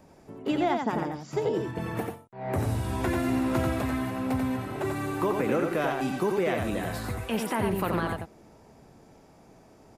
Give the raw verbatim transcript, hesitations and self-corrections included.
Ideas sanas, sí. Cope Lorca y Cope Águilas. Estar informado.